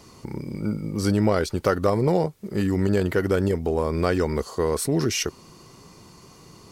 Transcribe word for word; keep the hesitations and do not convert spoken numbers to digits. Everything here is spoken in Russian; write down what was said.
занимаюсь не так давно, и у меня никогда не было наемных служащих.